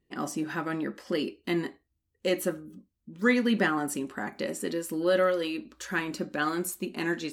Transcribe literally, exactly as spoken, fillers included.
else you have on your plate. And it's a really balancing practice. It is literally trying to balance the energies